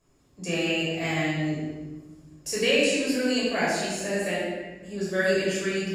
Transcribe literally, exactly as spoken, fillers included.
day, and today she was really impressed. She says that he was very intrigued